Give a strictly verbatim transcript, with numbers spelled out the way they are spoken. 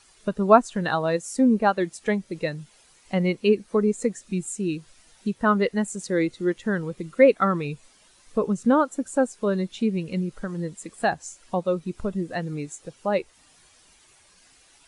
But the western allies soon gathered strength again, and in eight forty-six B C he found it necessary to return with a great army, but was not successful in achieving any permanent success, although he put his enemies to flight.